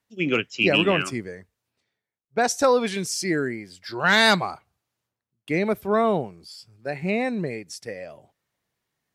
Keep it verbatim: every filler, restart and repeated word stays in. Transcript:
We can go to T V. Yeah, we're going now. to T V. Best television series, drama. Game of Thrones, The Handmaid's Tale,